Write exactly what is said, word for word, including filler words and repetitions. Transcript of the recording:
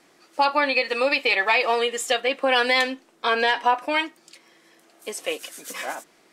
Popcorn you get at the movie theater, right? Only the stuff they put on them, on that popcorn, is fake. It's crap.